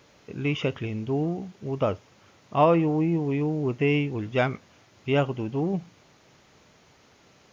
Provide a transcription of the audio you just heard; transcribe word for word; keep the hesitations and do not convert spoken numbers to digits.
ليه شكلين دو وداز. اي وي ويو وذي والجمع بياخدوا دو